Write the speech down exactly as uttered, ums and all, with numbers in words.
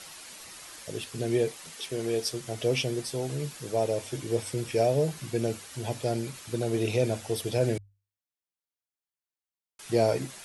Aber ich bin dann wieder, ich bin dann wieder zurück nach Deutschland gezogen, war da für über fünf Jahre, bin dann, hab dann, bin dann wieder her nach Großbritannien. Ja,